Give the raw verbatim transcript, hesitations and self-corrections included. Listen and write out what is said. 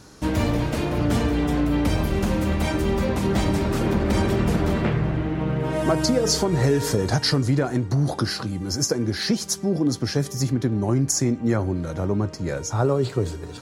Matthias von Hellfeld hat schon wieder ein Buch geschrieben. Es ist ein Geschichtsbuch und es beschäftigt sich mit dem neunzehnten Jahrhundert. Hallo Matthias. Hallo, ich grüße dich.